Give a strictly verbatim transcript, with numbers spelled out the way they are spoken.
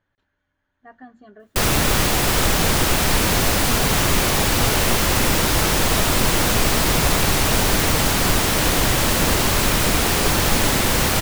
La canción recibió